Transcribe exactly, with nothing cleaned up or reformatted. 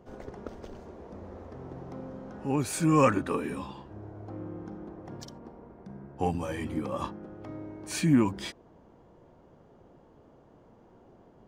オスワルドよ、お前には強き